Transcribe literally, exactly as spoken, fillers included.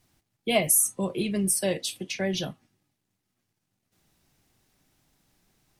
Yes, or even search for treasure.